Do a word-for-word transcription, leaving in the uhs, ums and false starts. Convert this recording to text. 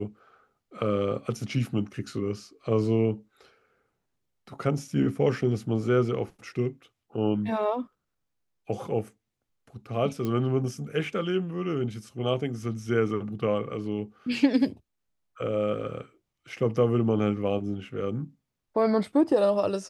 äh, als Achievement kriegst du das. Also, du kannst dir vorstellen, dass man sehr, sehr oft stirbt und Ja. auch auf brutalste. Also, wenn man das in echt erleben würde, wenn ich jetzt drüber nachdenke, ist das halt sehr, sehr brutal. Also, äh, ich glaube, da würde man halt wahnsinnig werden. Vor allem, man spürt ja dann auch alles.